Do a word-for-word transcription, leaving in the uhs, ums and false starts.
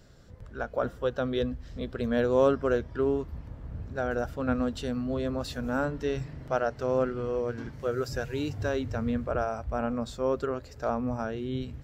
la cual fue también mi primer gol por el club. La verdad fue una noche muy emocionante para todo el, el pueblo cerrista y también para, para nosotros que estábamos ahí.